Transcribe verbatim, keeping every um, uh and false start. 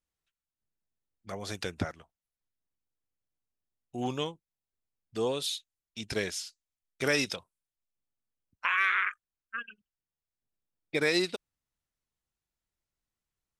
Vamos a intentarlo. Uno, dos y tres. Crédito. ¡Ah! Crédito.